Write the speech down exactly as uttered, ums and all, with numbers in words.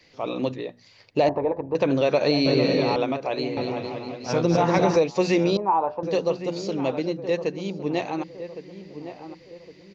على الموديل. يعني لا، انت جالك الداتا من غير اي علامات عليها. يعني استخدم بقى حاجه زي الفوزي مين علشان تقدر تفصل ما بين الداتا دي بناء